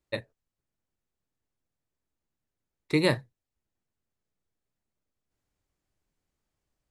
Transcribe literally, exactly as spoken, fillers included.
है। ठीक है।